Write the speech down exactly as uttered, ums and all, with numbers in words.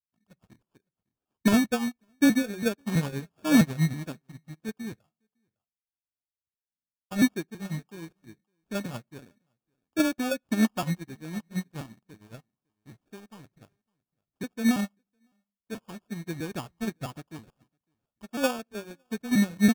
毛章是为了要成为汉文明的主题之地的。房子这样的故事说到这里，这个歌从房子的人生转折与抽象的，其实呢，这还是一个有点复杂的故事。不过这其中呢，有